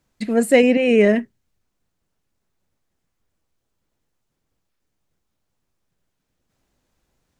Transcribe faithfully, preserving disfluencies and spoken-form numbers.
que você iria?